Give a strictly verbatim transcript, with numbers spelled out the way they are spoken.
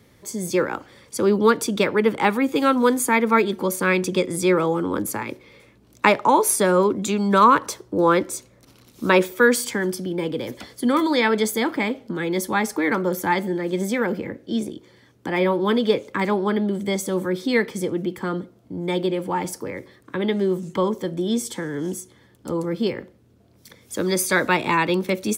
to zero. So we want to get rid of everything on one side of our equal sign to get zero on one side. I also do not want my first term to be negative. So normally I would just say, okay, minus y squared on both sides, and then I get a zero here, easy. But I don't want to get, I don't want to move this over here because it would become negative y squared. I'm going to move both of these terms over here. So I'm going to start by adding fifty-six.